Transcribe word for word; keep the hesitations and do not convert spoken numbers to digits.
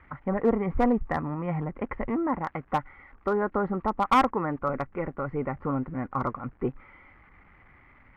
Ja mä yritin selittää mun miehelle, että eikö sä ymmärrä, että toi ja toi sun tapa argumentoida kertoo siitä, että sun on tämmönen arrogantti